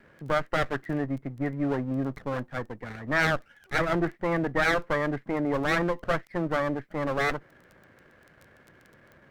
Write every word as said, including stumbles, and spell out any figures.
best opportunity to give you a unicorn type of guy. Now, I understand the doubts, I understand the alignment questions, I understand a lot of